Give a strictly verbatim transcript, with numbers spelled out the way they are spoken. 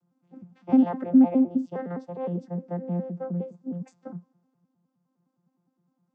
En la primera edición no se realizó el torneo de dobles mixto.